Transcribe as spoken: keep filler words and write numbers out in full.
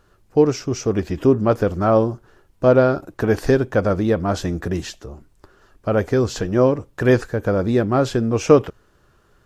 por su solicitud maternal para crecer cada día más en Cristo, para que el Señor crezca cada día más en nosotros.